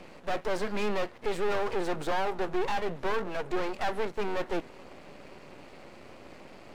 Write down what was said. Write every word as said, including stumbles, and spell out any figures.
That doesn't mean that Israel is absolved of the added burden of doing everything that they